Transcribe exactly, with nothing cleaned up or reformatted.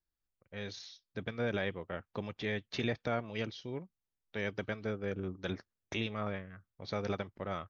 Es, depende de la época. Como Chi- Chile está muy al sur, te- depende del, del clima de, o sea, de la temporada.